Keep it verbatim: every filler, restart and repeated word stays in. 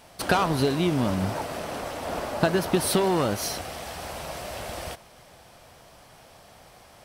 Os carros ali, mano. Cadê as pessoas?